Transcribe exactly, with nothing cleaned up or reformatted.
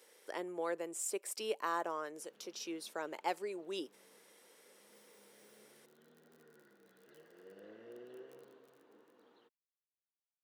and more than sixty add-ons to choose from every week.